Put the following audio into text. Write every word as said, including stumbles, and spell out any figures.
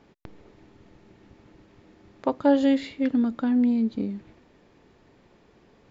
покажи фильмы комедии